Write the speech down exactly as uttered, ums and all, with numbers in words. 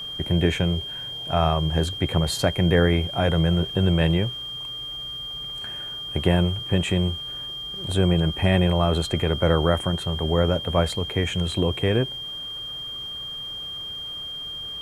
The condition um, has become a secondary item in the, in the menu. Again, pinching, zooming, and panning allows us to get a better reference onto where that device location is located.